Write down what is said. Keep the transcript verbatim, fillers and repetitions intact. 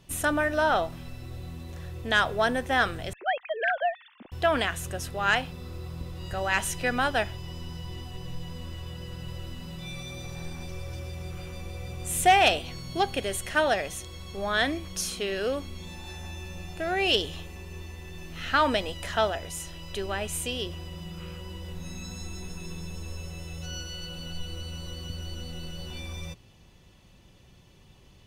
Some are low. Not one of them is. Don't ask us why. Go ask your mother. Say, look at his colors. One, two, three. How many colors do I see?